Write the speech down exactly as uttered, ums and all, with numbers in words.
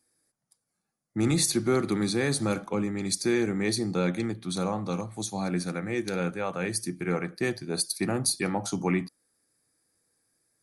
Ministri pöördumise eesmärk oli ministeeriumi esindaja kinnitusel anda rahvusvahelisele meediale teada Eesti prioriteetidest finants- ja maksupoliitikas.